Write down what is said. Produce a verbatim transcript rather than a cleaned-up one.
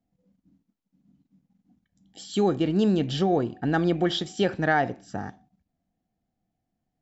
Все, верни мне Джой, она мне больше всех нравится.